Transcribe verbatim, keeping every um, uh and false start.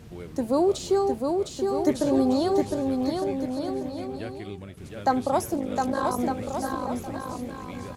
Ты выучил, ты выучил, ты применил, ты применил, ты применил. Там просто, там просто, там просто.